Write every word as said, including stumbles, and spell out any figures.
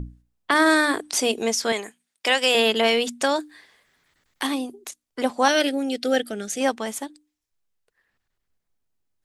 Ah, sí, me suena. Creo que lo he visto. Ay, ¿lo jugaba algún youtuber conocido, puede ser?